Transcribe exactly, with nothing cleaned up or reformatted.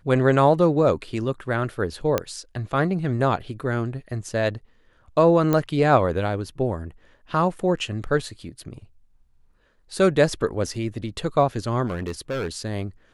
When Rinaldo woke, he looked round for his horse, and finding him not, he groaned and said, "O unlucky hour that I was born! How fortune persecutes me!" So desperate was he that he took off his armor and his spurs, saying,